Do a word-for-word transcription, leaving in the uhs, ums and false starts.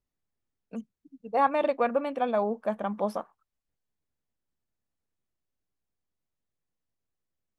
Déjame recuerdo mientras la buscas, tramposa.